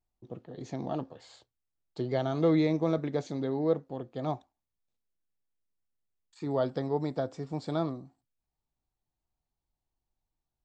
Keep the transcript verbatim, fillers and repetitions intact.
porque dicen, bueno, pues estoy ganando bien con la aplicación de Uber, ¿por qué no? Si igual tengo mi taxi funcionando.